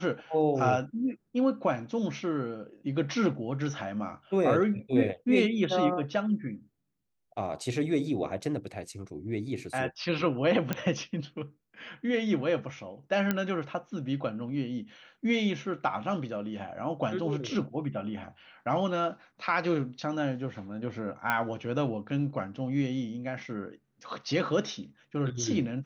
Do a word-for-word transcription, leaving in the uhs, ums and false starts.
是啊、哦，呃，因因为管仲是一个治国之才嘛，对而乐对，乐毅是一个将军。啊，其实乐毅我还真的不太清楚，乐毅是哎，做其实我也不太清楚，乐毅我也不熟，但是呢，就是他自比管仲、乐毅，乐毅是打仗比较厉害，然后管仲是治嗯国比较厉害，然后呢，他就相当于就是什么呢？就是啊，我觉得我跟管仲、乐毅应该是结合体，就是既嗯能